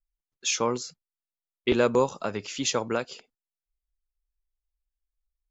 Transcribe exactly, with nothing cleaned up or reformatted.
Scholz élabore avec Fischer Black.